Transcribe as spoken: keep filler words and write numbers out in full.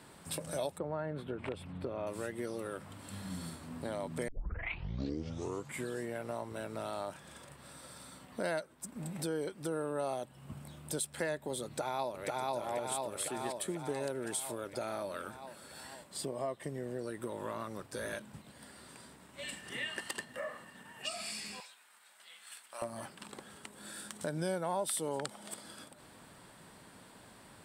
Alkalines, they're just uh, regular, you know, mercury in them, and uh, yeah, they're, they're uh, this pack was a dollar, dollar, dollar. So you get two batteries for a dollar. So how can you really go wrong with that? Uh, and then also,